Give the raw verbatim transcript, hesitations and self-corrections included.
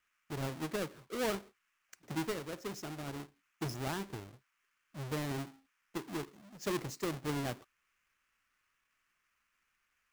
You know, you're good. Or, to be fair, let's say somebody is lacking, then it, it, someone can still bring that